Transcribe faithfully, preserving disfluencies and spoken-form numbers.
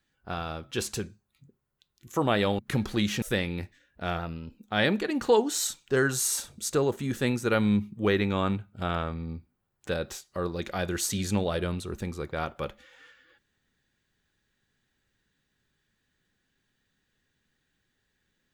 uh, just to for my own completion thing. Um, I am getting close. There's still a few things that I'm waiting on um, that are like either seasonal items or things like that, but